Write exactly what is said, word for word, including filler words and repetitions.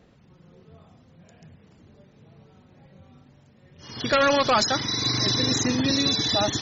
কি কারণে মতো আসা? Actually single use plastic